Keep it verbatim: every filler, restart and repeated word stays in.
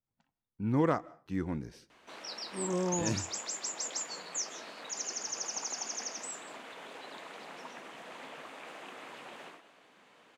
ノラっていう本です。